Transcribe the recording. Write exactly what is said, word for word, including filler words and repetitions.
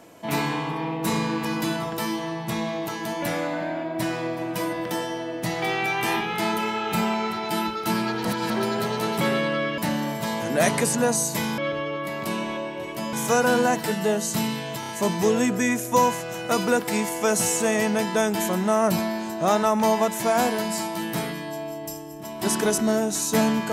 En ek is lus vir 'n lekker dis, vir bully beef of 'n blikkie vis. En ek dink vanaand aan almal wat ver is. Dis Kersfees en